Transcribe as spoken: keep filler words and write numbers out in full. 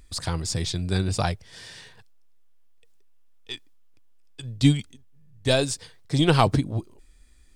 conversation. Then it's like, do does because you know how people